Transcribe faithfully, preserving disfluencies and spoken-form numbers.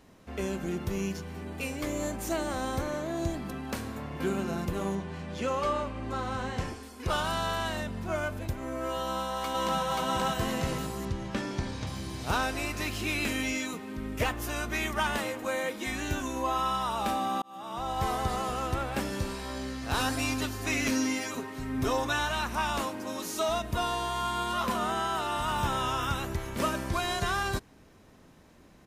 Every beat in time, girl, I know you're mine, my perfect rhyme. I need to hear you, got to be right where you are. I need to feel you, no matter how close so far.